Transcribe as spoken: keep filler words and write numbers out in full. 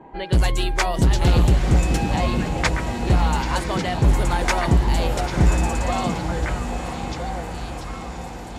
Niggas like D-Rose, hey, hey, yeah, I smoke that with my bro, hey, bro.